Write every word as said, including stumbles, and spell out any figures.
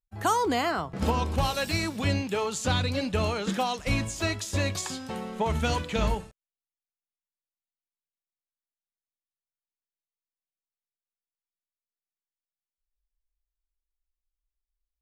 Call now. For quality windows, siding, and doors, call eight six six for Feldco.